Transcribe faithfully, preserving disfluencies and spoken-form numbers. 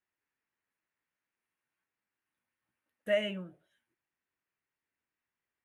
Tenho.